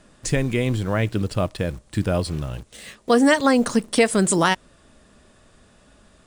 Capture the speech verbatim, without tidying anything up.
ten games and ranked in the top ten, two thousand nine. Wasn't that Lane Kiffin's last?